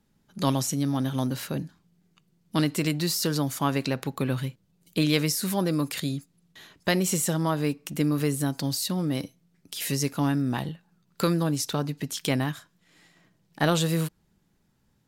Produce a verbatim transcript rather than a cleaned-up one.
dans l'enseignement néerlandophone. On était les deux seuls enfants avec la peau colorée. Et il y avait souvent des moqueries, pas nécessairement avec des mauvaises intentions, mais qui faisaient quand même mal, comme dans l'histoire du petit canard. Alors je vais vous